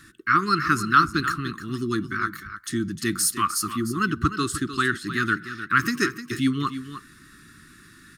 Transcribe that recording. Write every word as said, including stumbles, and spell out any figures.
Allen has not been coming all the way back to the Diggs spot. So if you wanted to put those two players together, and I think that if you want